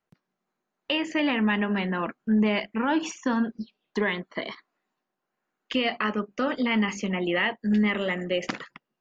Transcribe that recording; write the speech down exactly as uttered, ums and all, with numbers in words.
Es el hermano menor de Royston Drenthe, que adoptó la nacionalidad neerlandesa.